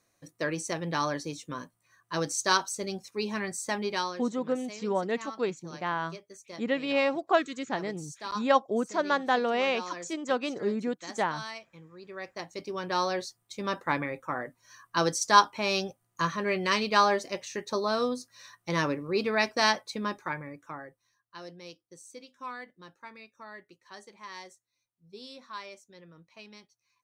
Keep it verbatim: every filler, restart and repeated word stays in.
thirty-seven dollars each month. I would stop sending three hundred seventy dollars 보조금 지원을 촉구했습니다. 이를 위해 호컬 주지사는 이억 오천만 달러의 혁신적인 의료 투자, and redirect that fifty-one dollars to my primary card. I would stop paying one hundred ninety dollars extra to Lowe's, and I would redirect that to my primary card. I would make the city card my primary card because it has the highest minimum payment